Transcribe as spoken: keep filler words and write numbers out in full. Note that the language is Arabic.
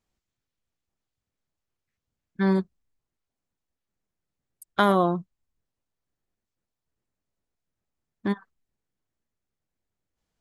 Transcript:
مم. اه. مم.